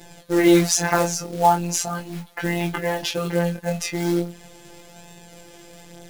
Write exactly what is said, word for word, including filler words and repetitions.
Reeves has one son, three grandchildren, and two